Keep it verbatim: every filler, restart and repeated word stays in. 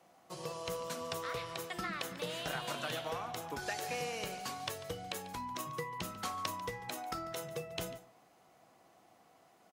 tenane. Ora percaya apa? Buktekke.